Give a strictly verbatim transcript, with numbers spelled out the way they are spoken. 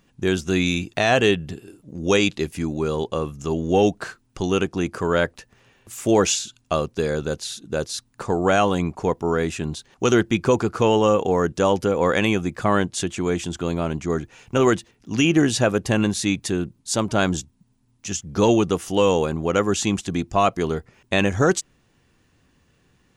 There's the added weight, if you will, of the woke, politically correct force out there that's that's corralling corporations, whether it be Coca-Cola or Delta or any of the current situations going on in Georgia. In other words, leaders have a tendency to sometimes just go with the flow and whatever seems to be popular, and it hurts.